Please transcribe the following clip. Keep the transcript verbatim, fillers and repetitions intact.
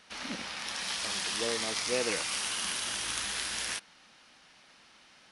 Very nice weather.